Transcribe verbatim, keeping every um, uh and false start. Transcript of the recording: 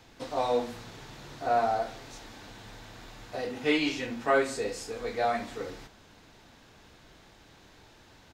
of uh, adhesion process that we're going through.